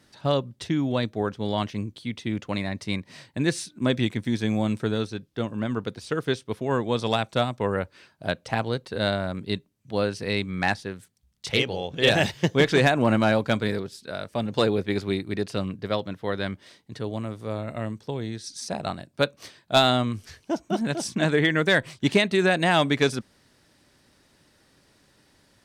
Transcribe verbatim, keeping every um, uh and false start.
Hub two whiteboards will launch in Q two twenty nineteen. And this might be a confusing one for those that don't remember, but the Surface, before it was a laptop or a, a tablet, um, it was a massive table. table. Yeah. We actually had one in my old company that was uh, fun to play with because we, we did some development for them until one of uh, our employees sat on it. But um, that's neither here nor there. You can't do that now because